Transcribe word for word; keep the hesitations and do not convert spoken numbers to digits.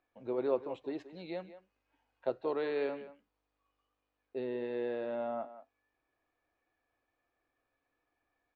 говорил о том, что есть книги, которые э,